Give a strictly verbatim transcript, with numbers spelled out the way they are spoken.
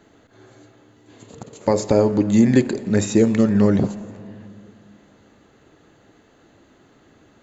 поставь будильник на семь ноль ноль